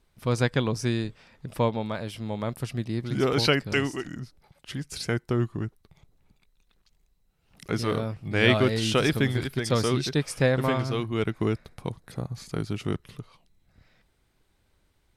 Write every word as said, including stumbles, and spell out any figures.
Vor sagen, höre ich im Fall Moment, ist im Moment fast mein Lieblingspodcast. Ja, ist halt die Schweizer sind auch gut. Also, ja, nein, ja, gut, ey, schon, ich finde es so, so ein Einstiegsthema. Ich finde es auch ein guter Podcast, also ist wirklich...